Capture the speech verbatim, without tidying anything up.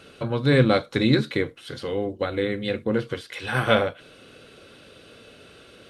Hablamos de la actriz, que pues eso vale miércoles, pues que la